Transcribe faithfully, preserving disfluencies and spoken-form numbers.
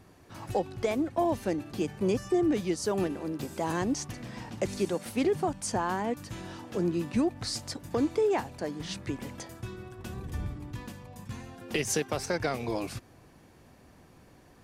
Op den avond geht nicht nur gesungen und gedanzt, es geht auch viel verzahlt und gejuckst und Theater gespielt. Et c'est Pascal Gangolf.